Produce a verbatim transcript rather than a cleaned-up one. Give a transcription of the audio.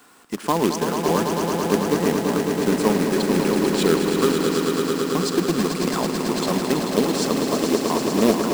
It follows, therefore, that day, since only this window would serve the purpose, must have been looking out for something or somebody upon the moor.